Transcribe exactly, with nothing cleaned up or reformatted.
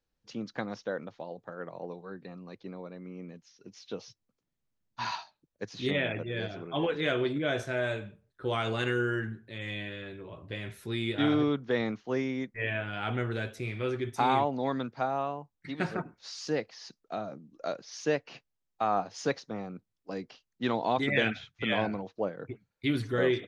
team's kind of starting to fall apart all over again. Like, you know what I mean? It's it's just it's a shame, Yeah, yeah. I was, yeah, when you guys had Kawhi Leonard and what, Van Fleet. Dude, I, Van Fleet. Yeah, I remember that team. That was a good team. Powell, Norman Powell. He was a six, uh, uh, sick, uh, six man. Like, you know, off yeah, the bench, phenomenal yeah. player. He, he was great. So,